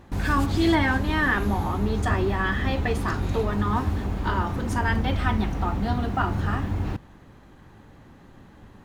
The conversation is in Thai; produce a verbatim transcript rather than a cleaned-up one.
คราวที่แล้วเนี่ยหมอมีจ่ายยาให้ไปสามตัวเนาะคุณสรัญได้ทานอย่างต่อเนื่องหรือเปล่าคะ